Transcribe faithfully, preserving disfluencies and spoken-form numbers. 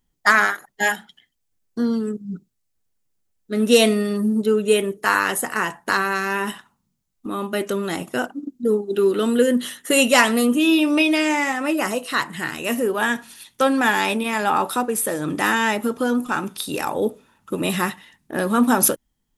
ตาอืมมันเย็นดูเย็นตาสะอาดตามองไปตรงไหนก็ดูดูร่มรื่นคืออีกอย่างหนึ่งที่ไม่น่าไม่อยากให้ขาดหายก็คือว่าต้นไม้เนี่ยเราเอาเข้าไปเสริมได้เพื่อเพิ่มความเขียวถูกไหมคะเออเพิ่มความสด